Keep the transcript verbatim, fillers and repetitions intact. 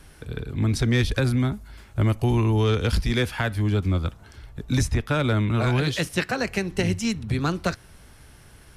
ما نسميهاش أزمة، أما يقولوا اختلاف حاد في وجهة نظر. الاستقالة من الرواش، الاستقالة كان تهديد بمنطق